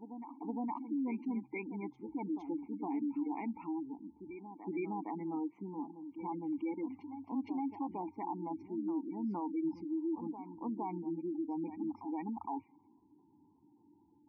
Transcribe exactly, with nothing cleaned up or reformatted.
Aber seine aktuellen Teams denken jetzt sicherlich, dass Super einfach nur ein Paar sind. Zudem hat eine neue Single, Come and Get It. Und vielleicht war das der Anlass für sie, ihren Norwegen zu besuchen und dann sind sie sogar mit ihm zu seinem Auf.